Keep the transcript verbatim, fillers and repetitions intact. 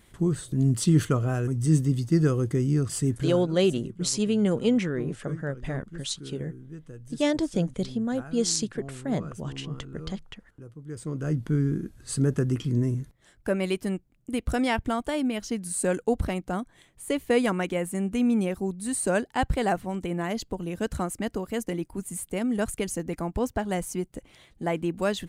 Une tige florale. Ils disent d'éviter de recueillir ces plantes. The old lady, receiving no injury from her apparent persecutor, began to think that he might be a secret friend watching to protect her. La population d'algues peut se mettre à décliner. Comme elle est une des premières plantes à émerger du sol au printemps, ses feuilles emmagasinent des minéraux du sol après la fonte des neiges pour les retransmettre au reste de l'écosystème lorsqu'elles se décomposent par la suite. L'ail des bois joue